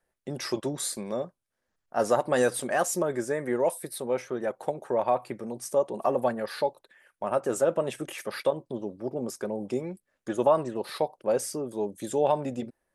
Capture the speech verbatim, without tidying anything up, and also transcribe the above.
introducen, ne? Also hat man ja zum ersten Mal gesehen, wie Ruffy zum Beispiel ja Conqueror Haki benutzt hat und alle waren ja schockt. Man hat ja selber nicht wirklich verstanden, so worum es genau ging. Wieso waren die so schockt, weißt du? So, wieso haben die die